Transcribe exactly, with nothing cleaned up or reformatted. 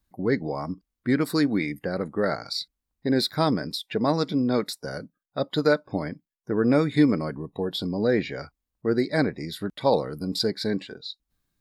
wigwam beautifully weaved out of grass. In his comments, Jamaluddin notes that, up to that point, there were no humanoid reports in Malaysia where the entities were taller than six inches.